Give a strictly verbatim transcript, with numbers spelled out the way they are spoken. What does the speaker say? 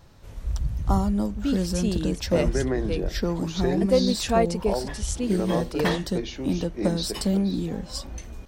Arnold presented a chart showing how many souls he had counted in the past ten years.